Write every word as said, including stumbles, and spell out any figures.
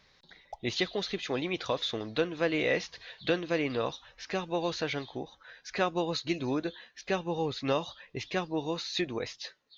Les circonscriptions limitrophes sont Don Valley-Est, Don Valley-Nord, Scarborough-Agincourt, Scarborough-Guildwood, Scarborough-Nord et Scarborough-Sud-Ouest.